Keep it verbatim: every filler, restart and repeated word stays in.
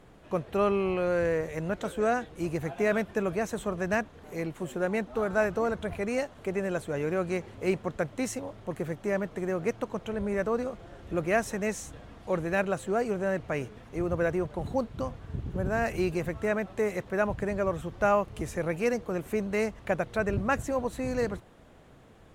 control eh, en nuestra ciudad y que efectivamente lo que hace es ordenar el funcionamiento, ¿verdad?, de toda la extranjería que tiene la ciudad. Yo creo que es importantísimo porque efectivamente creo que estos controles migratorios lo que hacen es ordenar la ciudad y ordenar el país. Es un operativo en conjunto, ¿verdad?, y que efectivamente esperamos que tenga los resultados que se requieren con el fin de catastrar el máximo posible de personas.